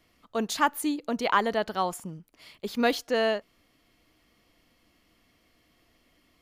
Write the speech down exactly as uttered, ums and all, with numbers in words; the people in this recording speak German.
Und Schatzi und ihr alle da draußen. Ich möchte